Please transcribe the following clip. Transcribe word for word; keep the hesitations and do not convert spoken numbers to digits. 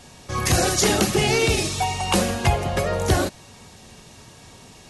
Could you be